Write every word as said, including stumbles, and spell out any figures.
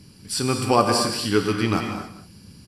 se na dvajset hiljada dinara.